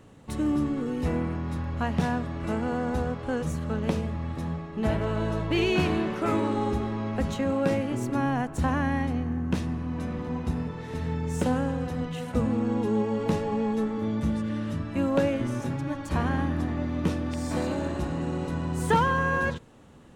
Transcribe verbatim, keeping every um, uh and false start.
To you I have purposefully never been cruel, but you waste my time. Such fools, you waste my time. Such, such